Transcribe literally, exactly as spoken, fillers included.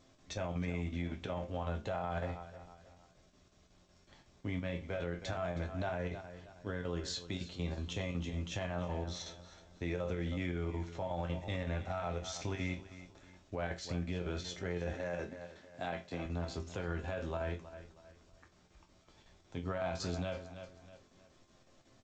Tell me you don't want to die. We make better time at night, rarely speaking and changing channels. The other you falling in and out of sleep, waxing gibbous straight ahead, acting as a third headlight. The grass is never